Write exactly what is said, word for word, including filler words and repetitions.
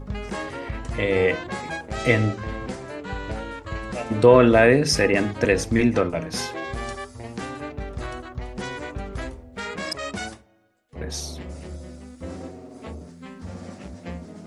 Eh, en dólares serían tres mil dólares. Pues,